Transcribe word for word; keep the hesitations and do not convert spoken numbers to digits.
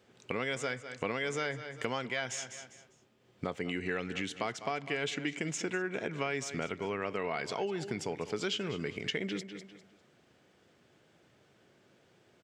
What am I going to say? What am I going to say? Come on, guess. Nothing you hear on the Juicebox podcast should be considered advice, medical or otherwise. Always consult a physician when making changes.